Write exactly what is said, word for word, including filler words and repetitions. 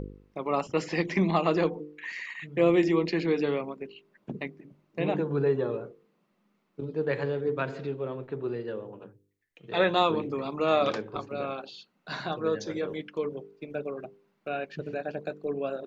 তারপর আস্তে আস্তে একদিন মারা যাবো, এভাবে জীবন শেষ হয়ে যাবে আমাদের একদিন, তাই না? তুমি তো ভুলে যাওয়া, তুমি তো দেখা যাবে ভার্সিটির পর আমাকে ভুলে যাওয়া মনে হয়। আরে না বন্ধু, আমরা আমরা আমরা হচ্ছে গিয়ে মিট করবো, চিন্তা করো না, একসাথে দেখা সাক্ষাৎ করবো।